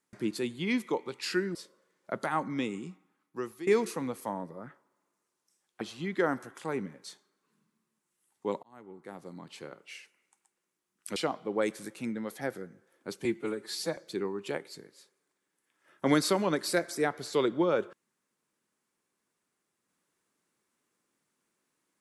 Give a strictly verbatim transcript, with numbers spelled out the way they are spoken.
Peter, you've got the truth about me revealed from the Father. As you go and proclaim it, well, I will gather my church. I'll shut the way to the kingdom of heaven as people accept it or reject it. And when someone accepts the apostolic word,